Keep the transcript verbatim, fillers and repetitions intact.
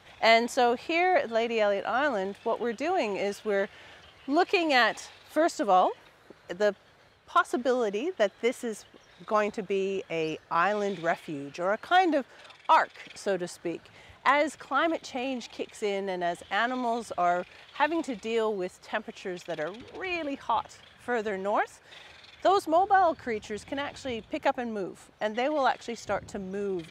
And so here at Lady Elliot Island, what we're doing is we're looking at, first of all, the possibility that this is going to be an island refuge or a kind of ark, so to speak. As climate change kicks in and as animals are having to deal with temperatures that are really hot further north, those mobile creatures can actually pick up and move, and they will actually start to move